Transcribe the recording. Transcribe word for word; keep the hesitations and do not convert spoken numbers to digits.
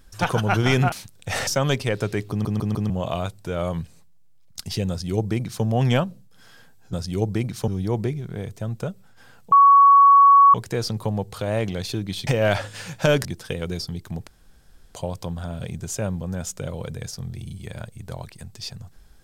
Det kommer att bli sannolikhet att ekonomin kommer att um, kännas jobbig för många. Kännas jobbig för jobbig vet jag inte. Och det som kommer att prägla tjugo tjugo är hög tre och det som vi kommer att prata om här i december nästa år är det som vi uh, idag inte känner.